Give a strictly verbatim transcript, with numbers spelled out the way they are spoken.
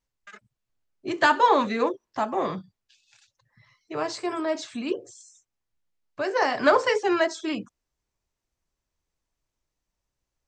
E tá bom, viu? Tá bom. Eu acho que é no Netflix. Pois é, não sei se é no Netflix.